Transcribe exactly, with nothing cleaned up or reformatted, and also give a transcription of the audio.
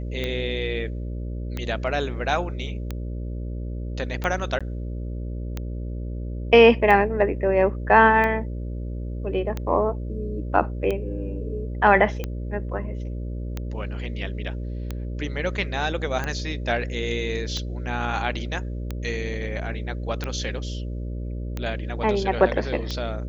Eh, mira, para el brownie, ¿tenés para anotar? Eh, espérame un ratito, voy a buscar bolígrafo y papel. Ahora sí, me puedes decir. Bueno, genial, mira. Primero que nada lo que vas a necesitar es una harina, eh, harina cuatro ceros. La harina cuatro ceros es la que se usa